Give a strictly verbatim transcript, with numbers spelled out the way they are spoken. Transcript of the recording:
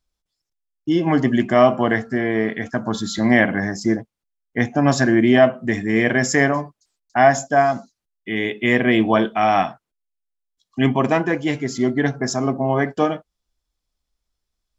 y multiplicado por este, esta posición R. Es decir, esto nos serviría desde R cero hasta eh, R igual a A. Lo importante aquí es que si yo quiero expresarlo como vector,